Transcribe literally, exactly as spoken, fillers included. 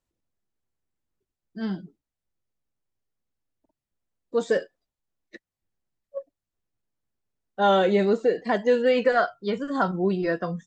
嗯，不是，呃，也不是，它就是一个也是很无语的东西。